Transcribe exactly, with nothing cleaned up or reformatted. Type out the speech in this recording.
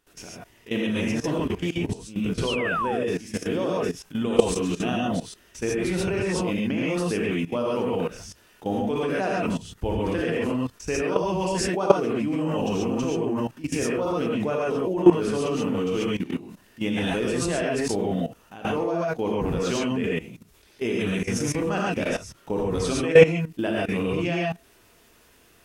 O sea, emergencias con equipos, impresoras, redes y servidores, lo solucionamos. Servicio expreso en menos de veinticuatro horas. ¿Cómo contactarnos? Por teléfono cero dos doce cuatro veintiuno ocho ocho uno y cero cuatro veinticuatro uno tres ocho nueve ocho veintiuno. Y en las redes sociales como arroba Corporación Degen. Emergencias informáticas, Corporación Degen, la tecnología